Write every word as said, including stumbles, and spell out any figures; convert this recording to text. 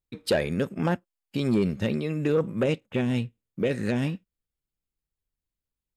chảy nước mắt khi nhìn thấy những đứa bé trai, bé gái